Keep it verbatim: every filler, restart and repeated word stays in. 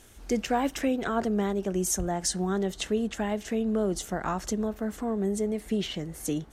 The drivetrain automatically selects one of three drivetrain modes for optimal performance and efficiency.